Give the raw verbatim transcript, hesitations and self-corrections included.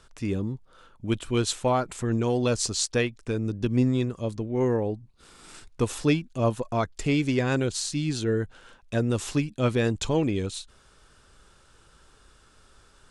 which was fought for no less a stake than the dominion of the world, the fleet of Octavianus Caesar, and the fleet of Antonius,